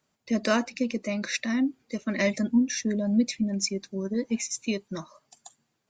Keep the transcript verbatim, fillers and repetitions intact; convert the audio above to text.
Der dortige Gedenkstein, der von Eltern und Schülern mitfinanziert wurde, existiert noch.